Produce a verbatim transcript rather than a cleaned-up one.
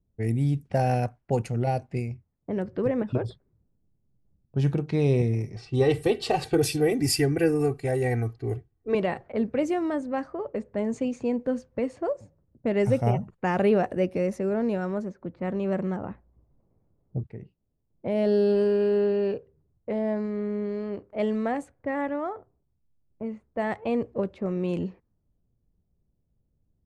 Verita, pocholate. ¿En octubre mejor? Pues yo creo que sí hay fechas, pero si no hay en diciembre, dudo que haya en octubre. Mira, el precio más bajo está en seiscientos pesos, pero es de que Ajá, hasta arriba, de que de seguro ni vamos a escuchar ni ver nada. ok. El, em, el más caro está en ocho mil.